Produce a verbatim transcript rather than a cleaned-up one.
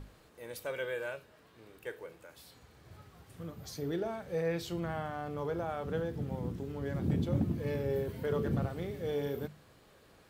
En esta brevedad, ¿qué cuentas? Bueno, Sibila es una novela breve, como tú muy bien has dicho, eh, pero que para mí... Eh,